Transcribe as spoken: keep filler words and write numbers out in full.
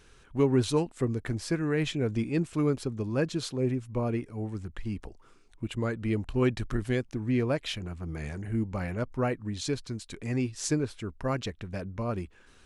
will result from the consideration of the influence of the legislative body over the people, which might be employed to prevent the re-election of a man who, by an upright resistance to any sinister project of that body,